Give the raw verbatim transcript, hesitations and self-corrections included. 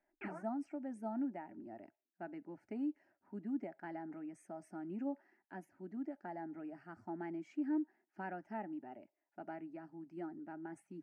بیزانس رو به زانو در میاره و به گفته‌ای حدود قلمروی ساسانی رو از حدود قلمروی هخامنشی هم فراتر میبره و بر یهودیان و مسیح